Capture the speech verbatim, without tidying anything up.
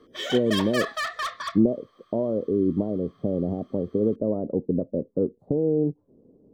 Then Nets, Nets are a minus ten and a half points favorite. The line opened up at thirteen.